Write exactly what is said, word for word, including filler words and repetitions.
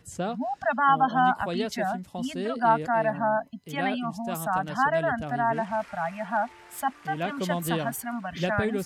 भूप्रभावः अपि च ईदृगाकारः इत्यनयोः साधारण अन्तरालः प्रायः सप्तत्रिंशत् सहस्रं वर्षाणि